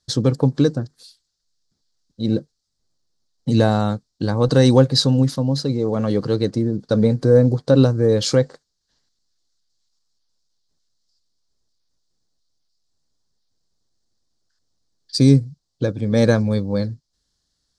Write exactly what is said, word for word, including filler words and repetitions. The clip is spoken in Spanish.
súper completa. Y, la- y la- las otras igual que son muy famosas, que bueno, yo creo que a ti también te deben gustar las de Shrek. Sí, la primera es muy buena.